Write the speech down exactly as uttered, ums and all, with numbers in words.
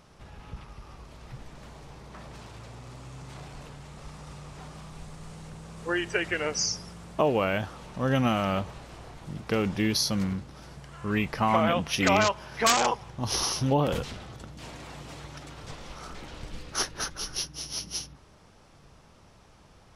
Where are you taking us? Away. We're gonna go do some recon Kyle, at G. Kyle, Kyle! What?